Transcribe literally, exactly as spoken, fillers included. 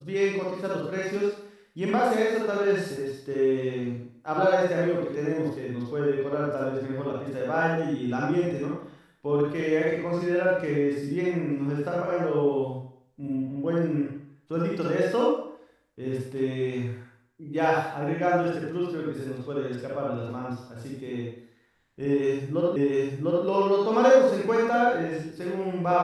bien, cotizar los precios y en base a eso tal vez este, hablar a este amigo que tenemos que nos puede decorar tal vez mejor la pista de baile y el ambiente, ¿no? Porque hay que considerar que si bien nos está pagando un buen sueldito de esto, este, ya agregando este plus creo que se nos puede escapar de las manos, así que eh, lo, eh, lo, lo, lo tomaremos en cuenta eh, según va